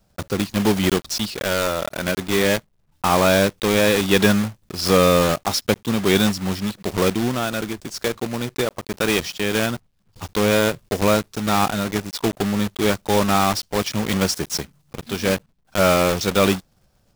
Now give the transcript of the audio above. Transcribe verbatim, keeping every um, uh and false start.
dodavatelích nebo výrobcích energie, ale to je jeden z aspektů nebo jeden z možných pohledů na energetické komunity a pak je tady ještě jeden a to je pohled na energetickou komunitu jako na společnou investici, protože řada lidí